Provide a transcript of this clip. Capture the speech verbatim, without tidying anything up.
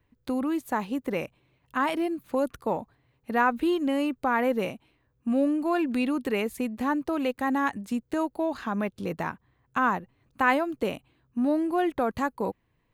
ᱛᱩᱨᱩᱭ ᱥᱟᱹᱦᱤᱛ ᱨᱮ ᱟᱡᱨᱮᱱ ᱯᱷᱟᱹᱫᱽ ᱠᱚ ᱨᱟᱵᱷᱤ ᱱᱟᱹᱭ ᱯᱟᱲᱮ ᱨᱮ ᱢᱳᱝᱜᱚᱞ ᱵᱤᱨᱩᱫᱽ ᱨᱮ ᱥᱤᱫᱽᱫᱷᱟᱱᱛᱚ ᱞᱮᱠᱟᱱᱟᱜ ᱡᱤᱛᱟᱹᱣ ᱠᱚ ᱦᱟᱢᱮᱴ ᱞᱮᱫᱟ ᱟᱨ ᱛᱟᱭᱚᱢ ᱛᱮ ᱢᱳᱝᱜᱚᱞ ᱴᱚᱴᱷᱟ ᱠᱚ